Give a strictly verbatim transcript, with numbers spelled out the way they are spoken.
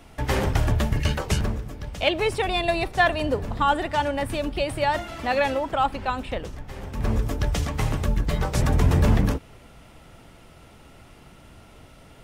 LB స్టేడియంలో ఇఫ్తార్ విందు హాజరు కానున్న సీఎం కేసీఆర్ నగరంలో ట్రాఫిక్ ఆంక్షలు